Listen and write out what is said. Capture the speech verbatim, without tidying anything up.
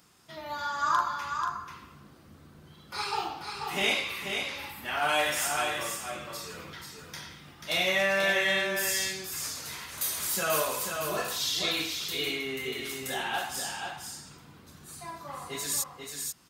Drop. Pink. Pink. Nice. Nice. And so, so what shape is that? That. It's a, it's a